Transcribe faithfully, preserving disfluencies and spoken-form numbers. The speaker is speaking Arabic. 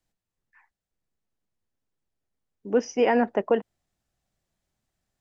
بصي انا بتاكلها